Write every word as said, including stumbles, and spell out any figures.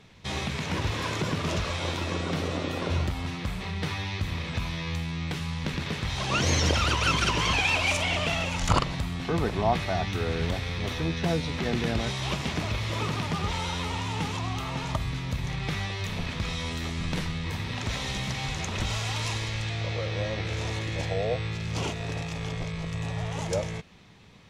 Perfect rock factor area. Now, should we try this again, Dana? The hole. Yep.